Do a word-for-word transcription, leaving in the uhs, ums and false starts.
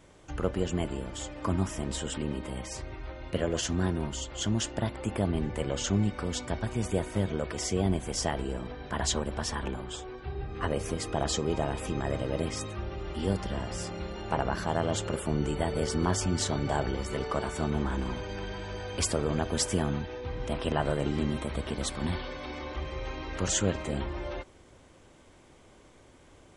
propios medios conocen sus límites, pero los humanos somos prácticamente los únicos capaces de hacer lo que sea necesario para sobrepasarlos. A veces para subir a la cima del Everest y otras para bajar a las profundidades más insondables del corazón humano. Es todo una cuestión de a qué lado del límite te quieres poner. Por suerte,